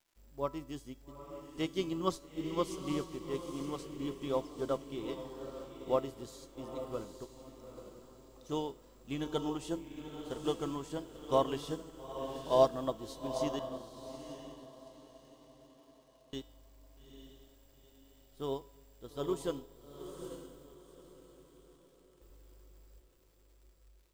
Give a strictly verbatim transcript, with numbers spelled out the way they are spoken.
What is this? Taking inverse inverse D F T, taking inverse D F T of Z of K, what is this is equivalent to? So linear convolution, circular convolution, correlation, or none of this. We'll see that. So the solution